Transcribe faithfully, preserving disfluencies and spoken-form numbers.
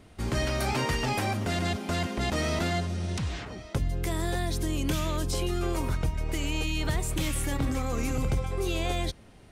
Каждой ночью ты во сне со мною не